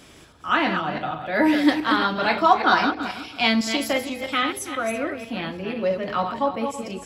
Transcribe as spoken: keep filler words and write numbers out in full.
I am not a doctor, um, but I called mine, and she said you can spray your candy with an alcohol-based